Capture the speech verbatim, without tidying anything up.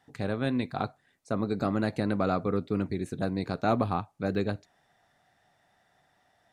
කැරවන් එකක් සමග ගමනක් යන බලාපොරොත්තු වන පිරිසටත් මේ කතාබහ වැදගත්.